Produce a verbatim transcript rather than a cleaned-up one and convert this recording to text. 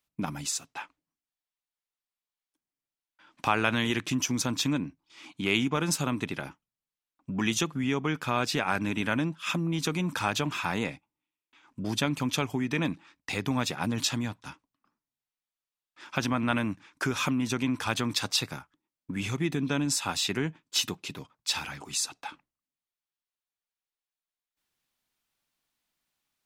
남아 있었다. 반란을 일으킨 중산층은 예의 바른 사람들이라 물리적 위협을 가하지 않으리라는 합리적인 가정하에 무장경찰 호위대는 대동하지 않을 참이었다. 하지만 나는 그 합리적인 가정 자체가 위협이 된다는 사실을 지독히도 잘 알고 있었다.